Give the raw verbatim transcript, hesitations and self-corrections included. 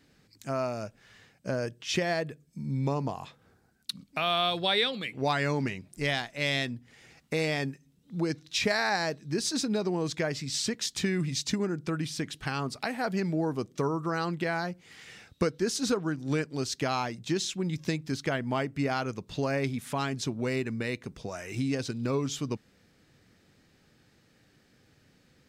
Uh, uh, Chad Muma. Uh, Wyoming. Wyoming, yeah. And and with Chad, this is another one of those guys. He's six two. He's two hundred thirty-six pounds. I have him more of a third-round guy. But this is a relentless guy. Just when you think this guy might be out of the play, he finds a way to make a play. He has a nose for the